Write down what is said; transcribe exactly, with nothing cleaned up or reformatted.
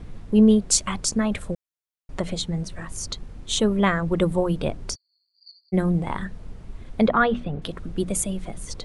We meet at nightfall. The Fisherman's Rest. Chauvelin would avoid it. Known there. And I think it would be the safest.